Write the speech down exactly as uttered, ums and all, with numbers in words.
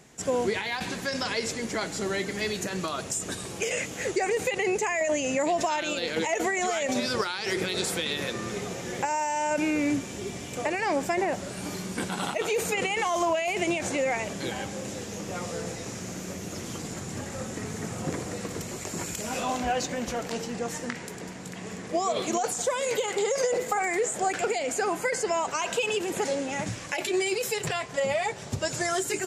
Cool. We, I have to fit in the ice cream truck, so Ray can pay me ten bucks. You have to fit entirely, your whole body, entirely. every do limb. Do I have to do the ride, or can I just fit in? Um, I don't know. We'll find out. If you fit in all the way, then you have to do the ride. Okay. Can I go in the ice cream truck with you, Dustin? Well, let's try and get him in first. Like, okay, so first of all, I can't even fit in here. I can maybe fit back there, but realistically.